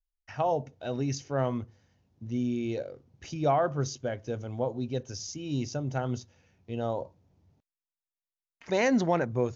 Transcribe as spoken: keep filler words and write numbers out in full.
help, at least from the P R perspective and what we get to see. Sometimes, you know, fans want it both